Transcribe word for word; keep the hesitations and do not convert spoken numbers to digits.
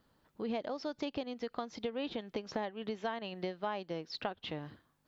We had also taken into consideration things like redesigning the viaduct structure.